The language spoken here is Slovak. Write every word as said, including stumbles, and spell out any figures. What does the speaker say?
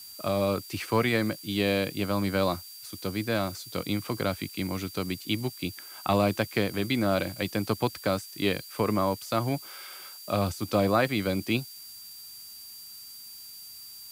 uh, tých fóriem je, je veľmi veľa. Sú to videá, sú to infografiky, môžu to byť e-booky, ale aj také webináre. Aj tento podcast je forma obsahu. Uh, sú to aj live eventy.